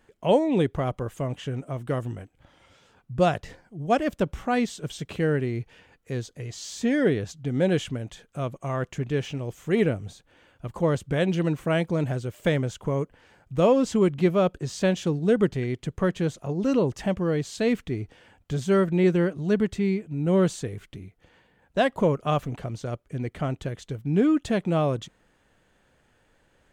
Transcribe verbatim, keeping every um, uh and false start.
only proper function of government. But what if the price of security is a serious diminishment of our traditional freedoms? Of course, Benjamin Franklin has a famous quote, "Those who would give up essential liberty to purchase a little temporary safety deserve neither liberty nor safety." That quote often comes up in the context of new technology.